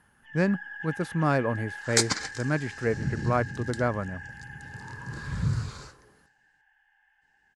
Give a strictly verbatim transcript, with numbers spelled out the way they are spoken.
Then, with a smile on his face, the magistrate replied to the governor.